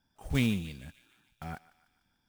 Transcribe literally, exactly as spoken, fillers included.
Queen. Uh,